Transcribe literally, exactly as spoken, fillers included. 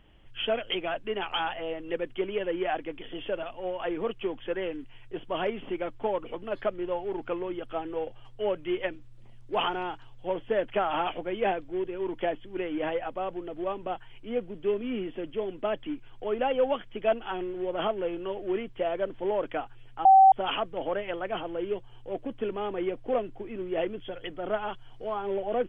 sharciga dhinaca nabadgelyada iyo argagixisada oo ay hor joogsadeen isbahaysiga koodh xubno ka mid oo ururka loo yaqaano O D M waxaana horseed ka ahaa xogayaha guud ee ururkaasi u leeyahay Ababu Nabwamba iyo guddoomiyihiisa John Batty oo ilaa iyo waqtigan aan wada hadlayno weli taagan floorka saaxadda hore ee laga hadlayo oo ku tilmaamaya kulanku inuu yahay mid sharci darro ah oo aan la oran